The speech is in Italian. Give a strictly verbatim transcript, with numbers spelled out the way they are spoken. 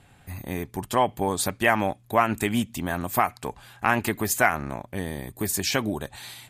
Eh, purtroppo sappiamo quante vittime hanno fatto anche quest'anno eh, queste sciagure,